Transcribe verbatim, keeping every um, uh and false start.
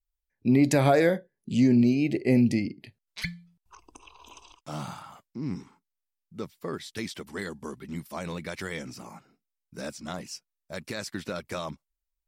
Need to hire? You need Indeed. Ah, mmm. The first taste of rare bourbon you finally got your hands on. That's nice. At Caskers dot com,